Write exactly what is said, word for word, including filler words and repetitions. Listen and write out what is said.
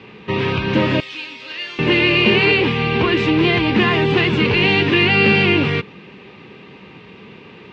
Больше не играю в эти игры.